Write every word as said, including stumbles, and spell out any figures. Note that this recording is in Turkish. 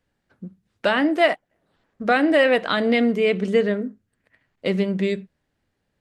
Ben de ben de evet annem diyebilirim. Evin büyük